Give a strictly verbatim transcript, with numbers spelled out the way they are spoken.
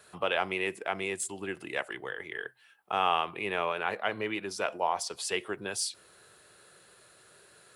But I mean, it's I mean, it's literally everywhere here. Um, you know, and I, I maybe it is that loss of sacredness